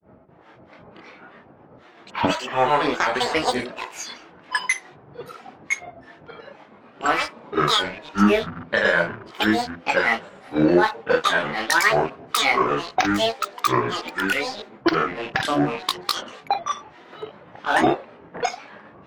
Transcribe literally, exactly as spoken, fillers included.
One, two, and three, and four, and five, and six, and seven, and eight, and nine, and ten.